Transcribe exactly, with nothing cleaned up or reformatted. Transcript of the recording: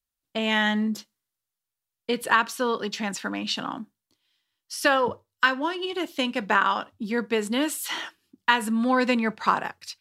and it's absolutely transformational. So I want you to think about your business as more than your product.